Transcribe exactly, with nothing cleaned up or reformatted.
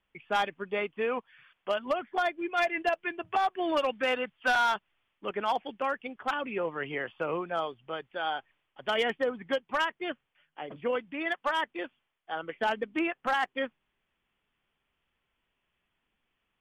excited for day two. But looks like we might end up in the bubble a little bit. It's uh, looking awful dark and cloudy over here, so who knows. But uh, I thought yesterday was a good practice. I enjoyed being at practice, and I'm excited to be at practice.